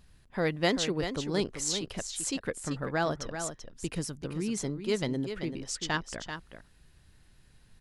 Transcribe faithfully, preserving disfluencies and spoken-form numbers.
Her adventure, her adventure with the lynx she kept she secret kept from her relatives, her relatives because of the reason, reason given in the previous, in the previous chapter. chapter.